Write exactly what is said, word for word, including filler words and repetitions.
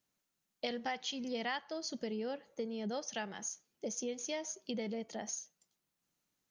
El bachillerato superior tenía dos ramas: de Ciencias y de Letras.